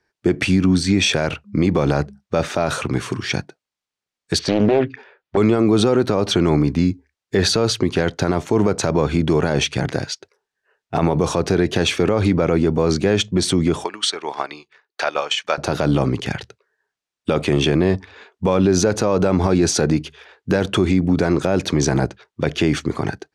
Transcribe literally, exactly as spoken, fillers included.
به پیروزی شر میبالد و فخر میفروشد. استرینبرگ، بنیانگذار تئاتر نومیدی، احساس میکرد تنفر و تباهی دوره‌اش کرده است، اما به خاطر کشف راهی برای بازگشت به سوی خلوص روحانی تلاش و تقلا میکرد. لکن ژنه با لذت آدمهای صدیق در تهی بودن غلط میزند و کیف میکند.